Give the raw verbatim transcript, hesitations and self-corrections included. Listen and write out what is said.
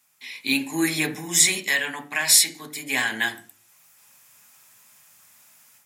in cui gli abusi erano prassi quotidiana.